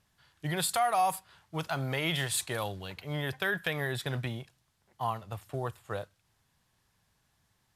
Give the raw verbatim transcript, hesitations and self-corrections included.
You're going to start off with a major scale lick, and your third finger is going to be on the fourth fret.